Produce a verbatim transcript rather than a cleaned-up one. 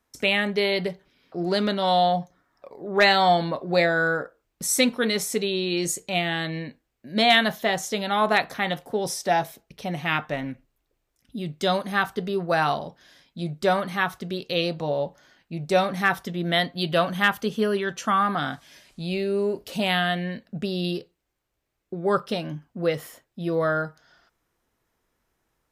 expanded liminal realm where synchronicities and manifesting and all that kind of cool stuff can happen. You don't have to be well. You don't have to be able. You don't have to be meant. You don't have to heal your trauma. You can be working with your